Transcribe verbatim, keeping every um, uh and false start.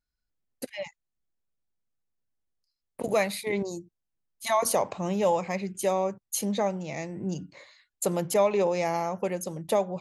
不管是你教小朋友还是教青少年，你怎么交流呀，或者怎么照顾